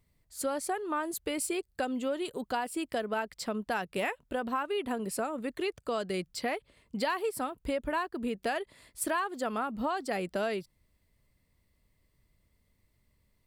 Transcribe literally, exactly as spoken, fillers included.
श्वसन मांसपेशीक कमजोरी उकासी करबाक क्षमताकेँ प्रभावी ढंगसँ विकृत कऽ दैत छै जाहिसँ फेफड़ाक भीतर स्राव जमा भऽ जाइत अछि।